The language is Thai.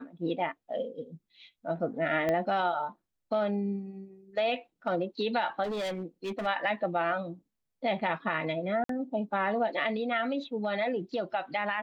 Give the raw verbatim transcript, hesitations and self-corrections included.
อาทิตย์อะเออมาฝึกงานแล้วก็คนเล็กของนิกกิฟอะเขาเรียนวิศวะลาดกระบังแต่สาขาไหนนะไฟฟ้าหรือเปล่านะอันนี้น้ำไม่ชัวร์นะหรือเกี่ยวกับดารา